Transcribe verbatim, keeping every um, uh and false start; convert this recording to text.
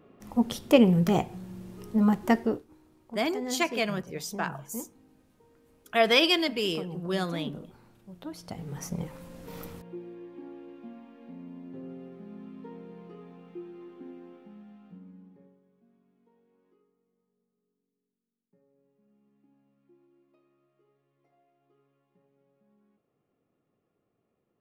こう切ってるので全く。Then check in with your spouse. Are they going to be willing? 落としちゃいますね。